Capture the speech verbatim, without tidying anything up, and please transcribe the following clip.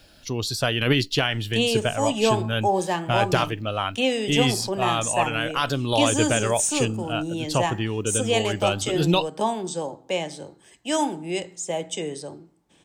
draws to say, you know, is James Vince a better option than uh, David Milan? Is, um, I don't know, Adam Lai the better option uh, at the top of the order than Rory Burns? But there's not...